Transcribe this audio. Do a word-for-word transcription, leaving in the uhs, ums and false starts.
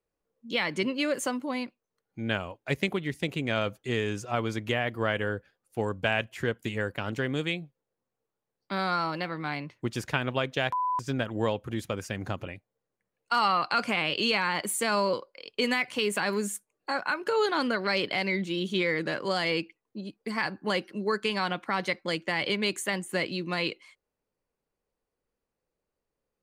Yeah, didn't you at some point? No, I think what you're thinking of is I was a gag writer for Bad Trip, the Eric Andre movie. Oh, never mind. Which is kind of like Jack is in that world, produced by the same company. Oh, okay. Yeah. So in that case, I was, I, I'm going on the right energy here that like you have like working on a project like that. It makes sense that you might